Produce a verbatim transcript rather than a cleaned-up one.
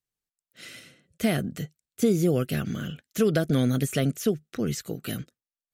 Ted, tio år gammal, trodde att någon hade slängt sopor i skogen.